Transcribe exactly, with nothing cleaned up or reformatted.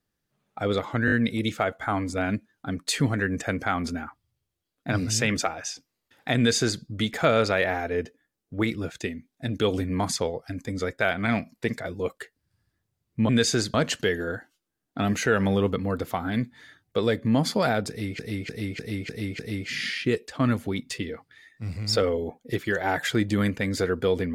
I was one hundred eighty-five pounds then. I'm two hundred ten pounds now. And I'm mm-hmm. the same size. And this is because I added weightlifting and building muscle and things like that. And I don't think I look, and this is much bigger. And I'm sure I'm a little bit more defined, but like muscle adds a, a, a, a, a, a shit ton of weight to you. Mm-hmm. So if you're actually doing things that are building